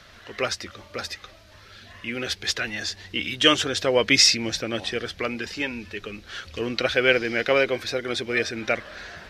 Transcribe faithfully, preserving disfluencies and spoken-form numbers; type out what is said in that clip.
o plástico, plástico. Y unas pestañas. Y, y Johnson está guapísimo esta noche, resplandeciente, con, con un traje verde. Me acaba de confesar que no se podía sentar